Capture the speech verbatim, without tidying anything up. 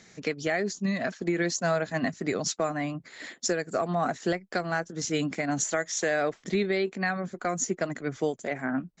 Ik heb juist nu even die rust nodig en even die ontspanning. Zodat ik het allemaal even lekker kan laten bezinken. En dan straks uh, over drie weken na mijn vakantie kan ik er weer vol tegenaan.